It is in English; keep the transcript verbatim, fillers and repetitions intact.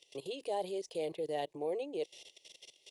He got his canter that morning. It